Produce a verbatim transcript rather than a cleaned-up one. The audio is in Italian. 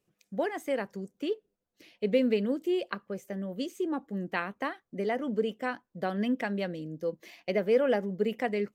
Buonasera a tutti e benvenuti a questa nuovissima puntata della rubrica Donne in cambiamento. È davvero la rubrica del